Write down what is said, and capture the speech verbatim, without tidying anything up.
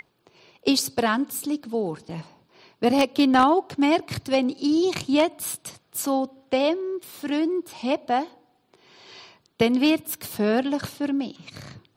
ist es brenzlig geworden. Wer hat genau gemerkt, wenn ich jetzt zu dem Freund habe, dann wird es gefährlich für mich.